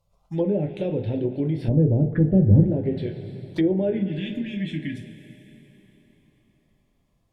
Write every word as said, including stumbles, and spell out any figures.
મને આટલા બધા લોકોની સામે વાત કરતા ડર લાગે છે. તેઓ મારી નજર ઉડાવી શકે છે.